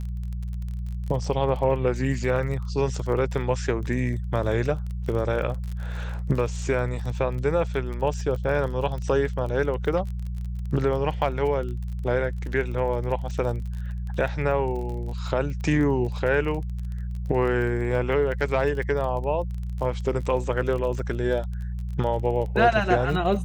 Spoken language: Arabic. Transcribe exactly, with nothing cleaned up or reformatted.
هو الصراحة ده حوار لذيذ يعني، خصوصا سفرات المصيف دي مع العيلة تبقى رايقة. بس يعني احنا في عندنا في المصيف يعني لما نروح نصيف مع العيلة وكده، بنبقى نروح مع اللي هو ال- العيلة الكبير، اللي هو نروح مثلا احنا وخالتي وخاله، ويعني اللي هو يبقى كذا عيلة كده مع بعض. معرفش ده اللي انت قصدك عليه ولا قصدك اللي هي مع بابا لا لا واخواتك لا، يعني. انا